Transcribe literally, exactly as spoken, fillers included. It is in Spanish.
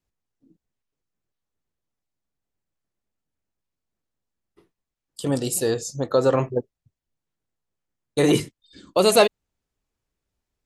¿Qué me dices? Me acabas de romper. ¿Qué di- O sea, sabía,